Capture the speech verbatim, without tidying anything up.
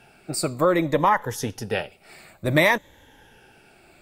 subverting democracy today. The man